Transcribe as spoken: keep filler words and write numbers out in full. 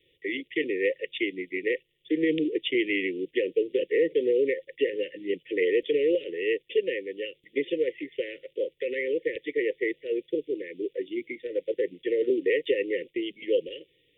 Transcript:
တတိဖြစ်နေတဲ့အခြေအနေတွေနဲ့ဆွေးနွေးမှုအခြေအနေတွေကိုပြန်သုံးသပ်တယ်ကျွန်တော်တို့လည်းအပြန်အလှန်အမြင်ဖလှယ်တယ်ကျွန်တော်တို့ကလည်းဖြစ်နိုင်တယ်များ national ceasefire တော့တနိုင်ငံလုံးဆိုင်ရာအကြိတ်ခရဆေးထားထုတ်ဖို့နိုင်မှုအရေးကိစ္စနဲ့ပတ်သက်ပြီးကျွန်တော်တို့လည်းကြံ့ကြံ့ပြီးပြီးတော့မှ